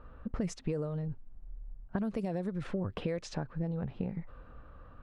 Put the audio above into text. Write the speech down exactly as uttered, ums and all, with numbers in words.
A place to be alone in. I don't think I've ever before cared to talk with anyone here.